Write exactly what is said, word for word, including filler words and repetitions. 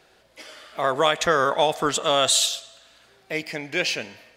our writer offers us a condition